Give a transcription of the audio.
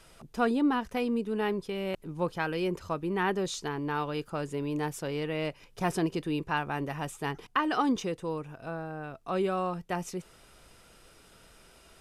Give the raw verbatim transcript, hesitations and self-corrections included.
تا یه مقطعی میدونم که وکلای انتخابی نداشتن، نه آقای کاظمی نه سایر کسانی که تو این پرونده هستن. الان چطور؟ آیا دسترسی